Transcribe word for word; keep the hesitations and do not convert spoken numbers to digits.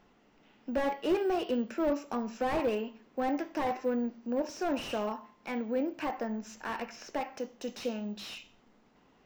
but it may improve on Friday when the typhoon moves onshore and wind patterns are expected to change.